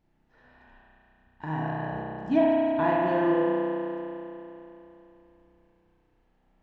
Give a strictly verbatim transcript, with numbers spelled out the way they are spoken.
Uh, yeah, I will